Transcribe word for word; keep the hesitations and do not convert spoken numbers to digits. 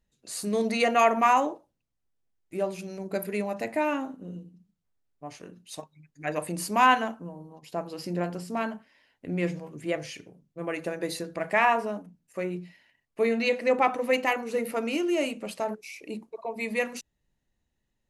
Se num dia normal, eles nunca viriam até cá, eh, nós só íamos mais ao fim de semana, não, não estávamos assim durante a semana. Mesmo viemos, o meu marido também veio cedo para casa. Foi, foi um dia que deu para aproveitarmos em família e para estarmos e para convivermos.